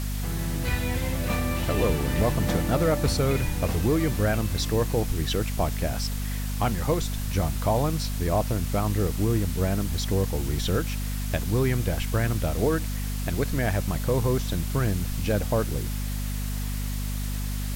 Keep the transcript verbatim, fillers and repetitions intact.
Hello, and welcome to another episode of the William Branham Historical Research Podcast. I'm your host, John Collins, the author and founder of William Branham Historical Research at william dash branham dot org, and with me I have my co-host and friend, Jed Hartley.